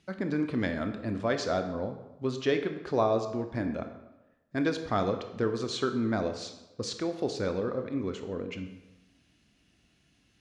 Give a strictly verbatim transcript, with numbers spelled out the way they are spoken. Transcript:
Second in command and vice admiral was Jacob Claes d'Orpenda, and as pilot there was a certain Melis, a skillful sailor of English origin.